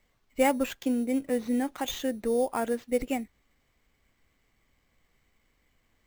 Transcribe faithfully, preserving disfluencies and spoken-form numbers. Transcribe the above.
Рябушкиндин өзүнө каршы доо арыз берген.